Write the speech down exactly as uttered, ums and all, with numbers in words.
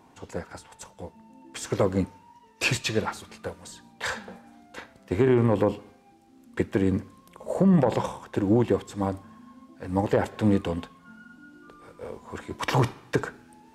судлаахаас буцахгүй психологийн тэр чигээр асуудалтай хүмүүс. Тэгэхээр ер нь бол бид нар энэ хүн болох тэр үйл явц маань Монголын ард түмний дунд хөрхий бүтлгүйтдэг